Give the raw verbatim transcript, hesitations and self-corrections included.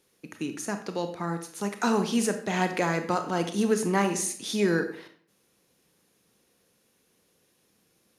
like the acceptable parts. It's like, oh, he's a bad guy, but like he was nice here.